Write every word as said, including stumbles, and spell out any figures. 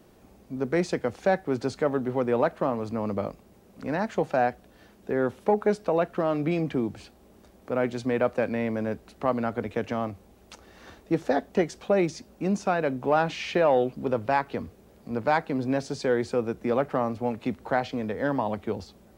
The basic effect was discovered before the electron was known about. In actual fact, they're focused electron beam tubes, but I just made up that name and it's probably not going to catch on. The effect takes place inside a glass shell with a vacuum, and the vacuum is necessary so that the electrons won't keep crashing into air molecules.